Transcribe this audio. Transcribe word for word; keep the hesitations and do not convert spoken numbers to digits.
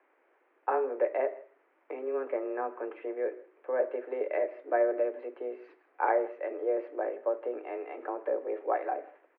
Armed with the app, anyone can now contribute proactively as biodiversity's eyes and ears by reporting an encounter with wildlife.